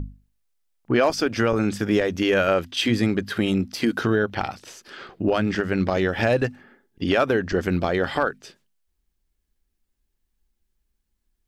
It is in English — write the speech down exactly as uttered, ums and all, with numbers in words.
We also drill into the idea of choosing between two career paths, one driven by your head, the other driven by your heart.